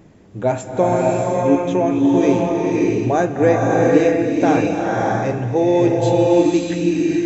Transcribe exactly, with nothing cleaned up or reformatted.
Gaston Dutronquoy, Margaret Leng Tan, and Ho Chee Lick.